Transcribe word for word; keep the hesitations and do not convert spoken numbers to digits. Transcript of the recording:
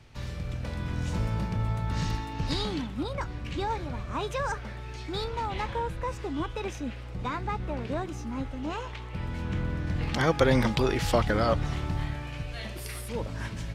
いいのいいの、料理は愛情。みんなお腹を空かして待ってるし、頑張ってお料理しないとね。I hope I didn't completely fuck it up. そうだな。